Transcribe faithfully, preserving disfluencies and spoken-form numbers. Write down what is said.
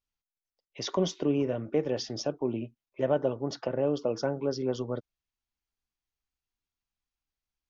És construïda amb pedra sense polir llevat d'alguns carreus dels angles i les obertures.